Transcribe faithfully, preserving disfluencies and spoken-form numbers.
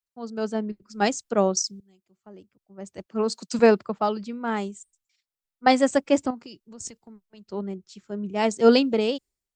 Com os meus amigos mais próximos, né, que eu falei que eu converso até pelos cotovelo, porque eu falo demais. Mas essa questão que você comentou, né, de familiares, eu lembrei